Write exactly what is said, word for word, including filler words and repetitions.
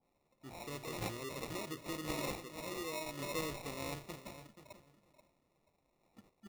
الأسماء بتصير من